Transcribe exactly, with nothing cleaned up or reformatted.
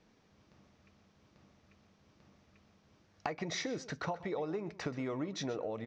I can choose to copy or link to the original audio